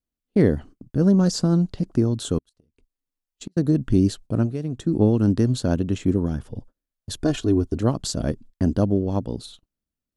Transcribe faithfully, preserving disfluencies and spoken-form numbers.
Here, Billy, my son, take the old soap stick. She's a good piece, but I'm getting too old and dim-sighted to shoot a rifle, especially with the drop sight and double wobbles.